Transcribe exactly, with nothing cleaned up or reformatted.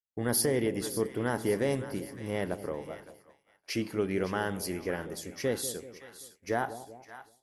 Una serie di sfortunati eventi ne è la prova: ciclo di romanzi di grande successo, già